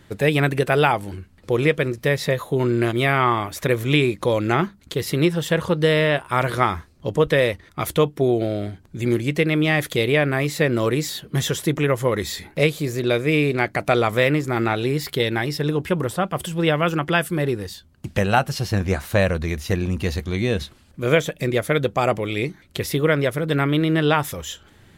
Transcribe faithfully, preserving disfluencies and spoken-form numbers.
για να την καταλάβουν. Πολλοί επενδυτές έχουν μια στρεβλή εικόνα και συνήθως έρχονται αργά. Οπότε αυτό που δημιουργείται είναι μια ευκαιρία να είσαι νωρίς με σωστή πληροφόρηση. Έχεις δηλαδή να καταλαβαίνεις, να αναλύεις και να είσαι λίγο πιο μπροστά από αυτούς που διαβάζουν απλά εφημερίδες. Οι πελάτες σας ενδιαφέρονται για τις ελληνικές εκλογές? Βεβαίως ενδιαφέρονται πάρα πολύ και σίγουρα ενδιαφέρονται να μην είναι λάθος.